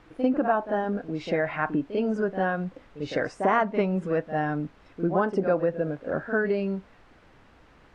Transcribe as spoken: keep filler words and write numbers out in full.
think about them, we share happy things with them, we share sad things with them, we want to go with them if they're hurting.